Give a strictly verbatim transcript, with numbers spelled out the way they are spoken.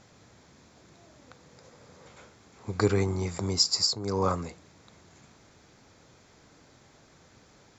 гренни вместе с миланой